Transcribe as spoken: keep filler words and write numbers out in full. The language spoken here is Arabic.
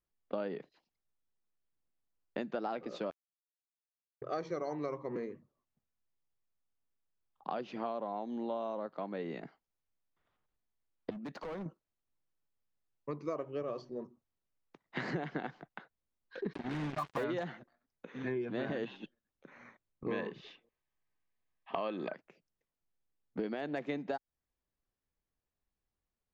طيب، انت اللي عليك السؤال. اشهر عملة رقمية. اشهر عملة رقمية. البيتكوين. وانت تعرف غيرها اصلا؟ هي. هي فعلا. ماشي. أوه. ماشي. هقول لك، بما انك انت